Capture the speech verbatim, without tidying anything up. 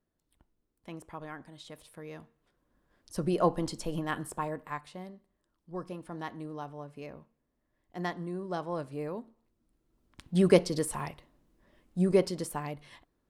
things probably aren't going to shift for you. So be open to taking that inspired action, working from that new level of you. And that new level of you, you get to decide. You get to decide.